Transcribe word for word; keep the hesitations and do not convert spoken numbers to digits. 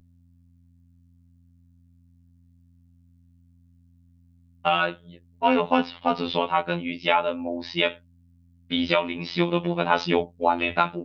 呃，或者或或者说它跟瑜伽的某些比较灵修的部分它是有关联，但不